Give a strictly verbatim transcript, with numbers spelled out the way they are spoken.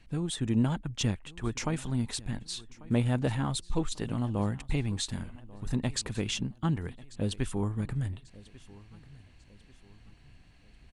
Those who do not object to a trifling expense may have the house posted on a large paving stone with an excavation under it, as before recommended.